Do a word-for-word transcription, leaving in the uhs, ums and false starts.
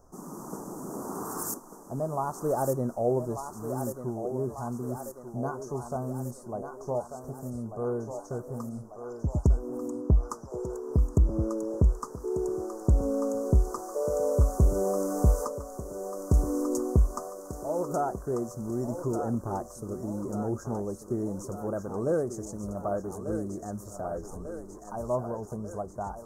And then lastly, added in all of this really cool ear candy, natural sounds like clocks ticking, birds chirping. All of that creates some really cool impact so that the emotional experience of whatever the lyrics are singing about is really emphasized. And I love little things like that.